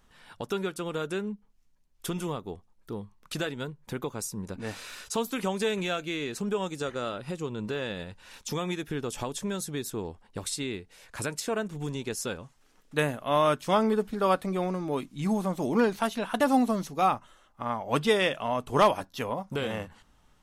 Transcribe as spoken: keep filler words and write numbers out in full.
어떤 결정을 하든 존중하고 또 기다리면 될 것 같습니다. 네. 선수들 경쟁 이야기 손병아 기자가 해줬는데 중앙 미드필더 좌우 측면 수비수 역시 가장 치열한 부분이겠어요. 네, 어, 중앙 미드필더 같은 경우는 뭐 이호 선수 오늘 사실 하대성 선수가 아, 어제 어, 돌아왔죠. 네. 네.